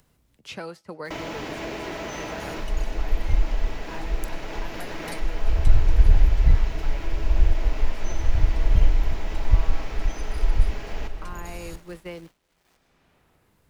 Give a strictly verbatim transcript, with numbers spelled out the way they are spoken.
chose to work in those spaces because I was in